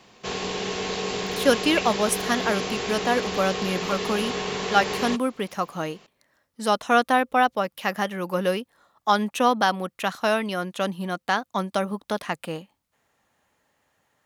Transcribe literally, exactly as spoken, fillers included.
ক্ষতিৰ অৱস্থান আৰু তীব্ৰতাৰ ওপৰত নিৰ্ভৰ কৰি লক্ষণবোৰ পৃথক হয়, জঠৰতাৰ পৰা পক্ষাঘাত ৰোগলৈ অন্ত্ৰ বা মূত্ৰাশয়ৰ নিয়ন্ত্ৰণহীনতা অন্তৰ্ভুক্ত থাকে।